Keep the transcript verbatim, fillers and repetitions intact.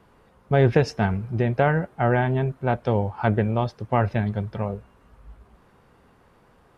By this time, the entire Iranian plateau had been lost to Parthian control.